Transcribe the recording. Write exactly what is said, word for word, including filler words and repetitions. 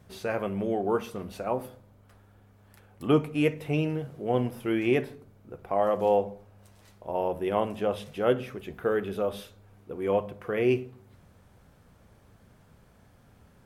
seven more worse than himself. Luke eighteen, one through eight, the parable of the unjust judge, which encourages us that we ought to pray.